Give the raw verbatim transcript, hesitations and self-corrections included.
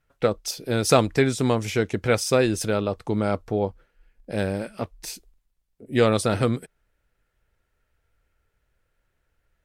att eh, samtidigt som man försöker pressa Israel att gå med på eh, att göra sådana här hum-